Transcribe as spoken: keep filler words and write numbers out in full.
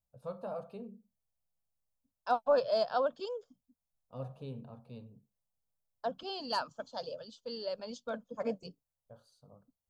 اتفرجت على اركين. او اور كينج. اركين اركين. اركين لا ما اتفرجش عليه، ماليش في ال- ماليش برضه في الحاجات دي. يا خسارة.